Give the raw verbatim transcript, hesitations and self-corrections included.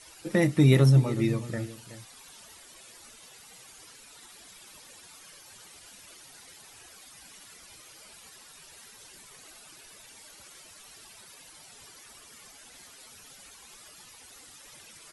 te despidieron, se me olvidó, creo.